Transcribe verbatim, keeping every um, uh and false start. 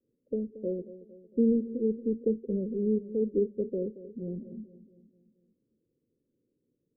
Therefore, we need to repeat this in a reproducible manner.